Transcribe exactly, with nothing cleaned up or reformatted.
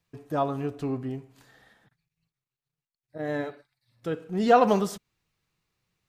dela no YouTube. É, tô- e ela manda